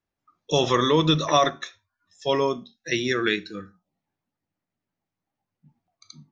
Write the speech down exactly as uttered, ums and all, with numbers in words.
"Overloaded Ark" followed a year later.